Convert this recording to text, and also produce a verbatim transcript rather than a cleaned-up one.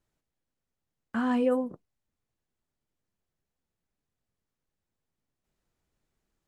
Ah, eu.